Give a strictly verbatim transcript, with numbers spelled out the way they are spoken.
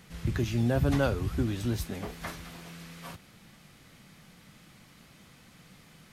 because you never know who is listening.